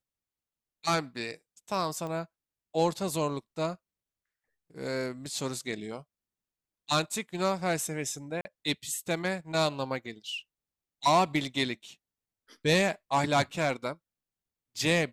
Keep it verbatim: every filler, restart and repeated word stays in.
Abi tamam, sana orta zorlukta e, bir soru geliyor. Antik Yunan felsefesinde episteme ne anlama gelir? A. Bilgelik. B. Ahlaki erdem. C.